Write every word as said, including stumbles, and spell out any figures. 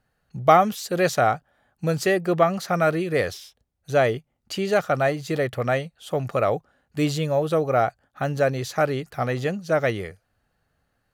Bumps रेसा मोनसे गोबां-सानारि race जाय थिजाखानाय जिरायथ'नाय समफोराव दैजिङाव जावग्रा हानजानि सारि थानायजों जागायो।